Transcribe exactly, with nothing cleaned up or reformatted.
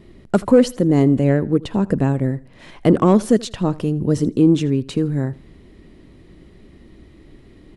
Of course the men there would talk about her, and all such talking was an injury to her.